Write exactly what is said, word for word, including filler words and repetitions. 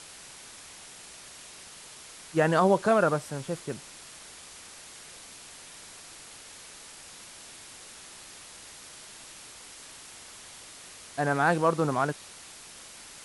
يعني هو كاميرا بس انا شايف كده. انا معاك برضو ان معالج